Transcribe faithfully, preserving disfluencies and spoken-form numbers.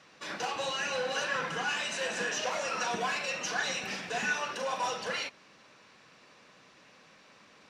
Double L winner prizes is showing the wagon train down to about three.